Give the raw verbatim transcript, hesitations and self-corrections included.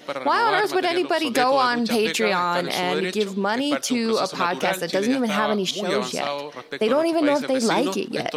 Why on earth would anybody go on Patreon and give money to a podcast that doesn't even have any shows yet? They don't even know if they like it yet.